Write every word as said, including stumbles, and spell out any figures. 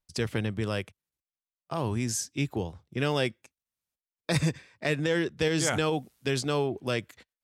different and be like, oh, he's equal, you know, like, and there, there's yeah. no, there's no like